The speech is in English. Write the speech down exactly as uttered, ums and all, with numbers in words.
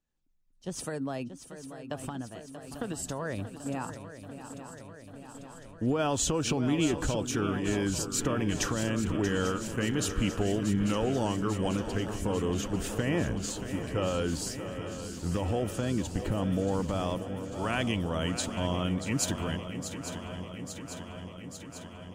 Just for like, just for like the fun of it, just for the story. Yeah. Well, social media culture is starting a trend where famous people no longer want to take photos with fans because the whole thing has become more about bragging rights on Instagram.